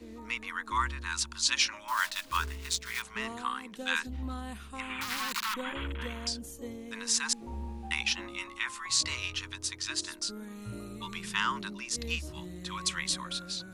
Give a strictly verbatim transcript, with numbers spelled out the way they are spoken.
may be regarded as a position warranted by the history of mankind that, in the necessitation in every stage of its existence will be found at least equal to its resources.